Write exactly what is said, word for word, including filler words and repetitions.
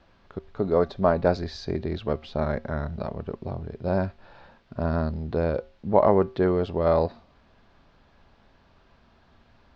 could, could go into my Dazzy C Ds website and that would upload it there. And uh, what I would do as well